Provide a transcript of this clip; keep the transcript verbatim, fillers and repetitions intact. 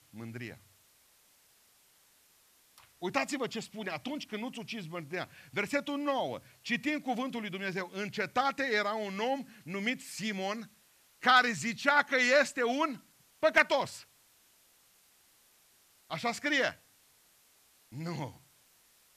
Mândria. Uitați-vă ce spune atunci când nu-ți ucizi mândria. Versetul nouă. Citim cuvântul lui Dumnezeu. În cetate era un om numit Simon care zicea că este un păcătos. Așa scrie? Nu.